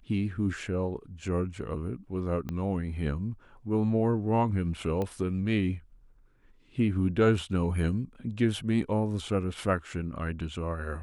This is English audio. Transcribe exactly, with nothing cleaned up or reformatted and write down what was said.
He who shall judge of it without knowing him will more wrong himself than me. He who does know him gives me all the satisfaction I desire.